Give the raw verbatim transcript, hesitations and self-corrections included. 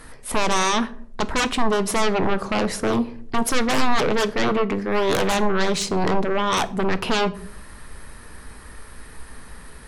said I, approaching the observant more closely, and surveying it with a greater degree of admiration and delight than I cared